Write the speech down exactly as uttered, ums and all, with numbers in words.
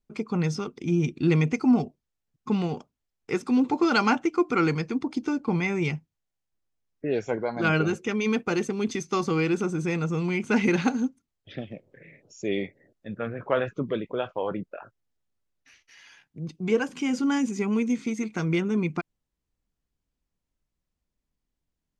que con eso, y le mete como, como, es como un poco dramático, pero le mete un poquito de comedia. Sí, La verdad exactamente. es que a mí me parece muy chistoso ver esas escenas, son muy exageradas. Sí. Entonces, ¿cuál es tu película favorita? Vieras que es una decisión muy difícil también de mi parte.